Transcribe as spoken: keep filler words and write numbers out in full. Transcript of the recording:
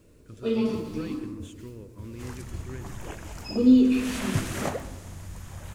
Of a little break in the straw on the edge of the bridge. We need